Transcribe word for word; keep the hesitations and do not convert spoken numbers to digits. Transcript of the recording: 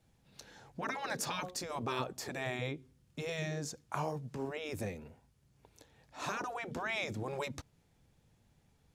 What I want to talk to you about today is our breathing. How do we breathe when we